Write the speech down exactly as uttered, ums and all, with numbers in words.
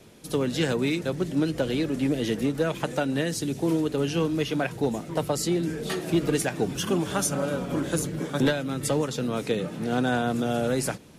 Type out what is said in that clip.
المستوى الجهوي لابد من تغيير ودماء جديده وحتى الناس اللي يكونوا توجههم ماشي مع الحكومه، تفاصيل في رئيس الحكومه. شكون محاصر على كل حزب؟ لا ما نتصورش انه هكايا، انا رئيس